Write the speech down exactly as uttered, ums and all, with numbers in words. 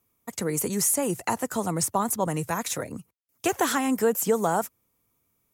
Factories that use safe, ethical, and responsible manufacturing. Get the high-end goods you'll love